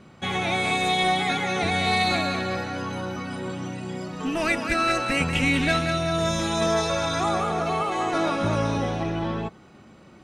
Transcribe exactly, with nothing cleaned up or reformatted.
দেখিল